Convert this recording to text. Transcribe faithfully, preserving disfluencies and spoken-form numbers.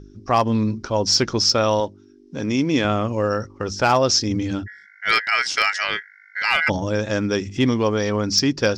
problem called sickle cell anemia or, or thalassemia. And the hemoglobin A one C test